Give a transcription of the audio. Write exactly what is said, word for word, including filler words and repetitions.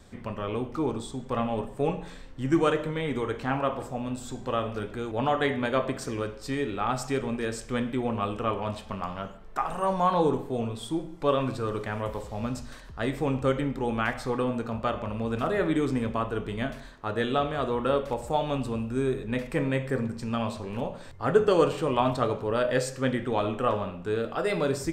பண்ணுற அளவுக்கு ஒரு சூப்பரான ஒரு ஃபோன். இது வரைக்குமே இதோட கேமரா பர்ஃபார்மன்ஸ் சூப்பராக இருந்திருக்கு. One not eight mega pixel வச்சு லாஸ்ட் இயர் வந்து S twenty one ultra launch பண்ணாங்க. தரமான ஒரு ஃபோனு, சூப்பராக இருந்துச்சு அதோட camera performance. IPhone thirteen bro மேக்ஸோட வந்து கம்பேர் பண்ணும்போது நிறைய வீடியோஸ் நீங்கள் பார்த்துருப்பீங்க. அது எல்லாமே அதோட பர்ஃபார்மன்ஸ் வந்து நெக் அண்ட் நெக் இருந்துச்சுன்னு தான் நான் சொல்லணும். அடுத்த வருஷம் லான்ச் ஆக போகிற எஸ் டுவெண்ட்டி டூ அல்ட்ரா வந்து அதே மாதிரி